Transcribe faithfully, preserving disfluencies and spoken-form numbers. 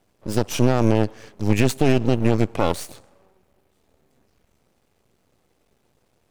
zaczynamy dwudziestojednodniowy post.